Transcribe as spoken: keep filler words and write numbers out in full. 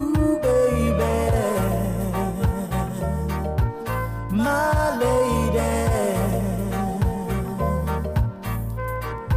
Ooh, baby, my lady.